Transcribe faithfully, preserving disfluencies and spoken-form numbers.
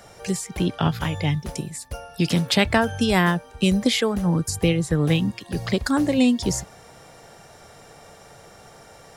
multiplicity of identities. You can check out the app. In the show notes, there is a link. You click on the link, you